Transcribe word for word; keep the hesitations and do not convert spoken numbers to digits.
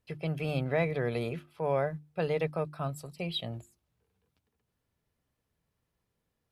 to convene regularly for political consultations.